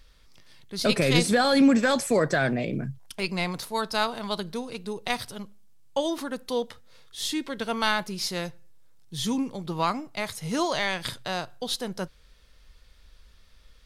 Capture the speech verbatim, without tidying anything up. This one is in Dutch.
Dus Oké, okay, dus wel, je moet wel het voortouw nemen. Ik neem het voortouw. En wat ik doe, ik doe echt een over de top, super dramatische zoen op de wang. Echt heel erg uh, ostentatief.